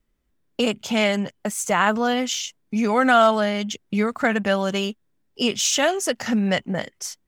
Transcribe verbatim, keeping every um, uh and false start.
It can establish your knowledge, your credibility. It shows a commitment